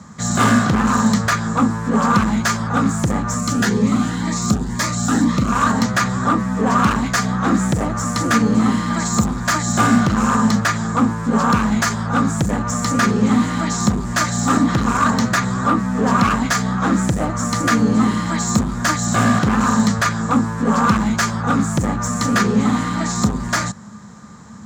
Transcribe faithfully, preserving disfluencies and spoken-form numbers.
I'm fly, I'm sexy. I'm hot, I'm fly, I'm sexy. I'm hot, I'm fly, I'm sexy. I'm hot, I'm fly, I'm sexy. I'm hot, I'm fly, I'm sexy.